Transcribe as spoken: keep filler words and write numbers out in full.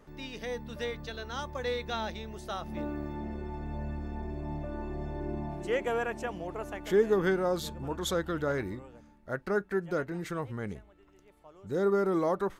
है तुझे चलना पडेगा ही मुसाफिर. चे गुवेराच्या motorcycle Che Guevara's motorcycle diary attracted the attention of many. There were a lot of